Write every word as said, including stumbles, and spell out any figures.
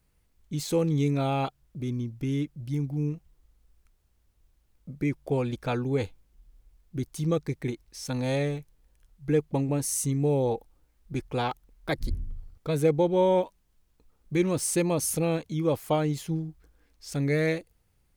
Ison yenga beni be biengu be ko lika lue be tima kekle sangae blek bang-bang simo be kla kaki. Kanzai bobo benua sema sran iwa fa isu sangae